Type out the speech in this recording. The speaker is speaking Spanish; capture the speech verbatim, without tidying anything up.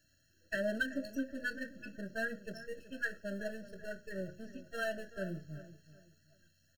Además existen otras dificultades que surgen al cambiar el soporte del físico al electronismo.